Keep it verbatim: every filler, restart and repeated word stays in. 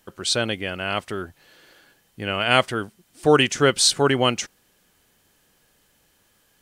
percent again after, you know, after forty trips, forty-one trips.